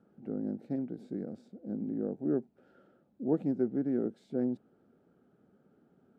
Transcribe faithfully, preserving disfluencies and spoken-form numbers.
doing and came to see us in New York. We were working at the Video Exchange.